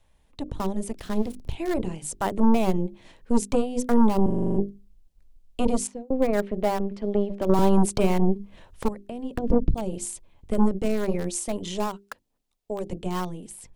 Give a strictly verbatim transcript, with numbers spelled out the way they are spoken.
looked upon as a kind of paradise by the men whose days are numbered. It is so rare for them to leave the lion's den for any other place than the barriers Saint Jacques or the galleys.